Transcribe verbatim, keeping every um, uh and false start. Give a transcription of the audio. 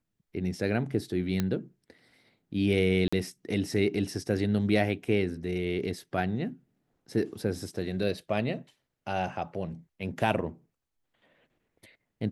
en Instagram que estoy viendo. Y él, es- él, se, él se está haciendo un viaje que es de España, se- o sea, se está yendo de España a Japón en carro.